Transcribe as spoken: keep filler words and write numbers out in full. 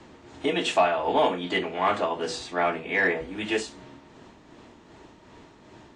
image file alone, you didn't want all this surrounding area. You would just